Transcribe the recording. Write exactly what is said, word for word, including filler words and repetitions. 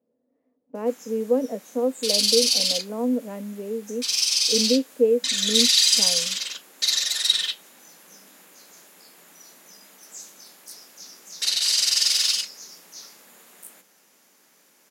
But we want a soft landing and a long runway, which in this case means time.